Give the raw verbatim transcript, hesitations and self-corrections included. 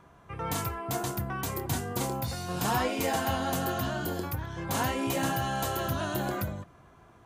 Haya, haya.